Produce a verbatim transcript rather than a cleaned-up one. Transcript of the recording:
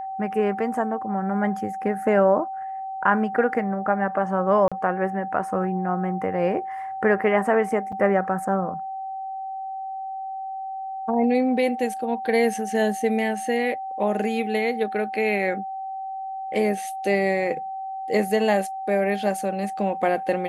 Me quedé pensando como no manches, qué feo. A mí creo que nunca me ha pasado, o tal vez me pasó y no me enteré, pero quería saber si a ti te había pasado. Ay, no inventes, ¿cómo crees? O sea, se me hace horrible. Yo creo que este es de las peores razones como para terminar